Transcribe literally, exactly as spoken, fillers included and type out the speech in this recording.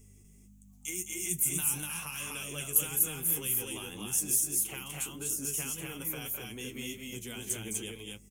It, it's, it's not, not high enough, like it's, like it's not an inflated line. line. This is, this is, count, count, this is counting on the fact that maybe the Giants are going to get